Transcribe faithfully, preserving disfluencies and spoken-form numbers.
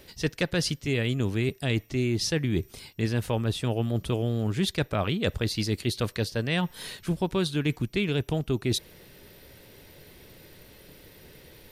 Cette capacité à innover a été saluée. Les informations remonteront jusqu'à Paris, a précisé Christophe Castaner. Je vous propose de l'écouter, il répond aux questions.